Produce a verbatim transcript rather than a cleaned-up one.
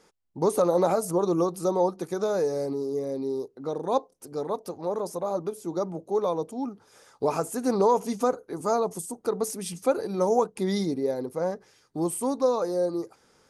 بص، انا انا حاسس برضو اللي هو زي ما قلت كده، يعني يعني جربت جربت في مره صراحه البيبسي وجنبه كولا على طول، وحسيت ان هو في فرق فعلا في السكر، بس مش الفرق اللي هو الكبير يعني، فاهم؟ والصودا يعني